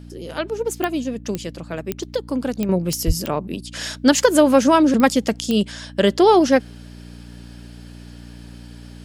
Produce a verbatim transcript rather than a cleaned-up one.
albo żeby sprawić, żeby czuł się trochę lepiej. Czy ty konkretnie mógłbyś coś zrobić? Na przykład zauważyłam, że macie taki rytuał, że